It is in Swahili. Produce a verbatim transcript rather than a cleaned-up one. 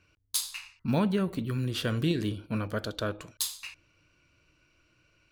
Moja ukijumlisha mbili unapata tatu.